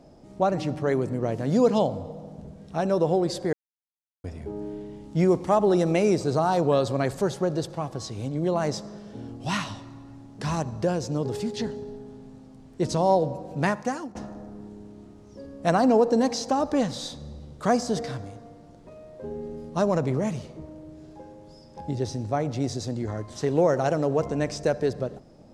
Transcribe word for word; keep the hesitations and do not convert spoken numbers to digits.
Why don't you pray with me right now? You at home, I know the Holy Spirit is with you. You were probably amazed as I was when I first read this prophecy, and you realize, wow, God does know the future. It's all mapped out. And I know what the next stop is. Christ is coming. I want to be ready. You just invite Jesus into your heart. Say, Lord, I don't know what the next step is, but